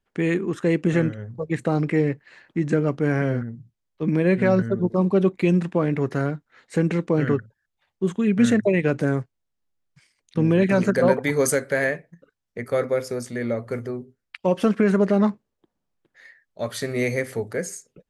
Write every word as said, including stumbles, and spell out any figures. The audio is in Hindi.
पे उसका एपिसेंटर हम्म पाकिस्तान के इस जगह पे है। हम्म तो मेरे हम्म ख्याल से हम्म भूकंप का जो केंद्र पॉइंट होता है, सेंटर पॉइंट हम्म होता है, उसको हम्म एपिसेंटर ही कहते हैं। तो हम्म, मेरे ख्याल से तो गलत भी लॉक। हो सकता है। एक और बार सोच ले, लॉक कर दूं? ऑप्शन फिर से बताना। ऑप्शन ए है फोकस।